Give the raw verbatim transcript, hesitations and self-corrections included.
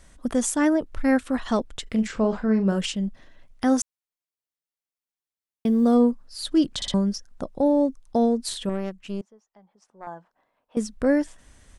With a silent prayer for help to control her emotion, Elsie in low, sweet tones the old, old story of Jesus and his love, his birth,